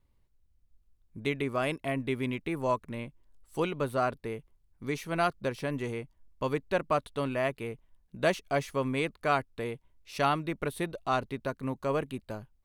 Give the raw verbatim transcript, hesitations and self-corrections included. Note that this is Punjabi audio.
ਦਿ ਡਿਵਾਈਨ ਐਂਡ ਡਿਵਿਨਿਟੀ ਵਾਕ ਨੇ ਫੁੱਲ ਬਜ਼ਾਰ ਤੇ ਵਿਸ਼ਵਨਾਥ ਦਰਸ਼ਨ ਜਿਹੇ ਪਵਿੱਤਰ ਪਥ ਤੋਂ ਲੈ ਕੇ ਦਸ਼ਅਸ਼ਵਮੇਧ ਘਾਟ ਤੇ ਸ਼ਾਮ ਦੀ ਪ੍ਰਸਿੱਧ ਆਰਤੀ ਤੱਕ ਨੂੰ ਕਵਰ ਕੀਤਾ।